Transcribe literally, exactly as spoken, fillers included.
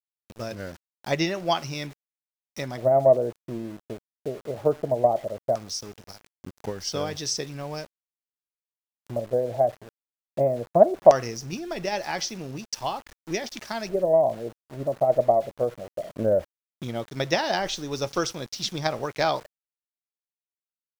but yeah. I didn't want him and my grandmother to, to it, it hurt them a lot that I found so divided. Of course. So yeah. I just said, you know what? I'm going to bury the hatchet. And the funny part is, me and my dad, actually, when we talk, we actually kind of get along. It, we don't talk about the personal stuff. Yeah. You know, because my dad actually was the first one to teach me how to work out.